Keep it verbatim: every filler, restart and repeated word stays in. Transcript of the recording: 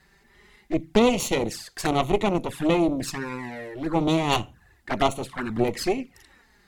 Οι Pacers ξαναβρήκανε το Flame σε λίγο μια κατάσταση που είχαν μπλέξει.